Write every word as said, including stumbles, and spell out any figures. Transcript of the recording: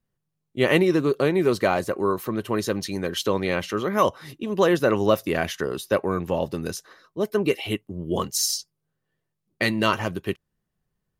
Yeah, any of the any of those guys that were from the twenty seventeen that are still in the Astros, or hell, even players that have left the Astros that were involved in this, let them get hit once and not have the pitch